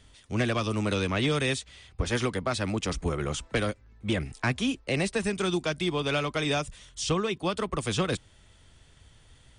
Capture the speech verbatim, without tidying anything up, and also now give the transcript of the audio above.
Un elevado número de mayores, pues es lo que pasa en muchos pueblos. Pero bien, aquí, en este centro educativo de la localidad, solo hay cuatro profesores.